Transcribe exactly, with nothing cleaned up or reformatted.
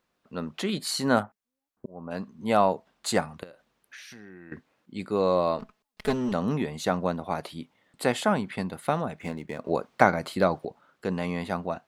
那么这一期呢，我们要讲的是一个跟能源相关的话题。在上一篇的番外篇里边，我大概提到过跟能源相关。